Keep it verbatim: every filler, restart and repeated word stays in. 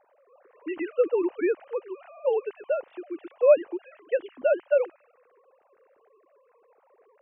Menino adora o preto quando a outra cidade chegou de história, vocês não querem ajudar, estarão?